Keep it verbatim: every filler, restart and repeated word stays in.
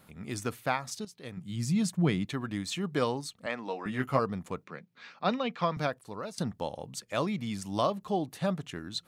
is the fastest and easiest way to reduce your bills and lower your carbon footprint. Unlike compact fluorescent bulbs, L E Ds love cold temperatures,